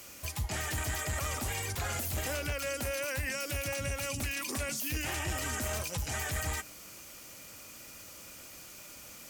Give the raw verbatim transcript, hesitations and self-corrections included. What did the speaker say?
We bless you.